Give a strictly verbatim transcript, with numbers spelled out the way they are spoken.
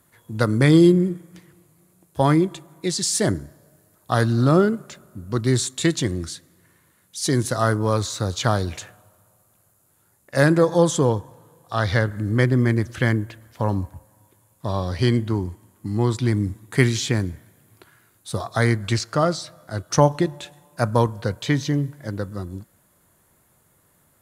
The main point is the same. I learned Buddhist teachings since I was a child. And also, I have many, many friends from uh, Hindu, Muslim, Christian. So I discuss and talk it about the teaching and the